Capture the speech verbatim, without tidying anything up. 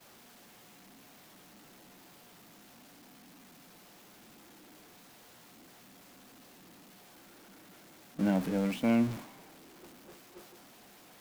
Now the other side.